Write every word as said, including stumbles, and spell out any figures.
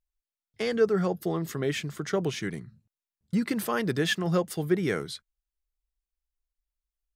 and other helpful information for troubleshooting. You can find additional helpful videos,